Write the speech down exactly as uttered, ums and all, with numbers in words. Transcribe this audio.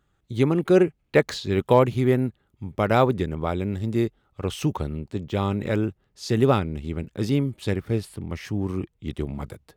یِمن کٔر tax record ہِویٚن بَڑاوٕ دِنہٕ والٮ۪ن ہِنٛدِ رسوخن تہٕ جان ایٚل سلیوان ہِویٚن عٔظیٖم سرفہرست مشہوٗر یِتِوٕ مدد۔